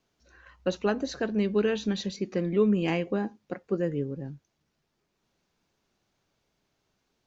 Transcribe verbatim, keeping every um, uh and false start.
Les plantes carnívores necessiten llum i aigua per poder viure.